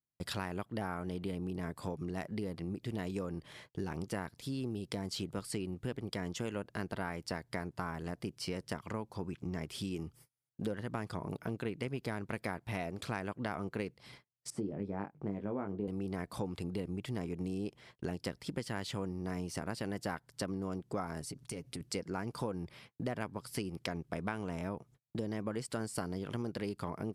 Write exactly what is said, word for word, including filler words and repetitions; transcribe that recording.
คลายล็อกดาวน์ในเดือนมีนาคมและเดือนมิถุนายนหลังจากที่มีการฉีดวัคซีนเพื่อเป็นการช่วยลดอันตรายจากการตายและติดเชื้อจากโรคโควิด สิบเก้า โดยรัฐบาลของอังกฤษได้มีการประกาศแผนคลายล็อกดาวน์อังกฤษสี่ระยะในระหว่างเดือนมีนาคมถึงเดือนมิถุนายนนี้หลังจากที่ประชาชนในสหราชอาณาจักรจำนวนกว่า สิบเจ็ดจุดเจ็ด ล้านคนได้รับวัคซีนกันไปบ้างแล้วโดยนายบริส จอนสันนายกรัฐมนตรีของอัง